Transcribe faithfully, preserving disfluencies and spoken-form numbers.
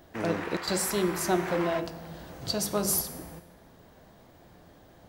But it just seemed something that just was